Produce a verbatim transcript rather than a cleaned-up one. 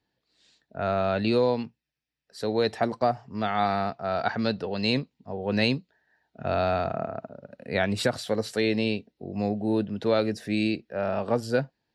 آه اليوم سويت حلقة مع آه أحمد غنيم أو غنيم، آه يعني شخص فلسطيني وموجود متواجد في آه غزة